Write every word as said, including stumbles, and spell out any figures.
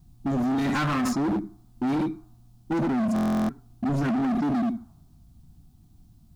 on voulait avancer et, on peut dire, nous avons été libres.